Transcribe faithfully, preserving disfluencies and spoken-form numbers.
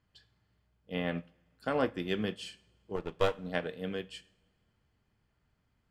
And kind of like the image, or the button had an image,